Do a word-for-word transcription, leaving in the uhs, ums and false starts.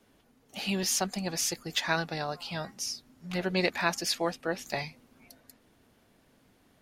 He was something of a sickly child by all accounts. Never made it past his fourth birthday.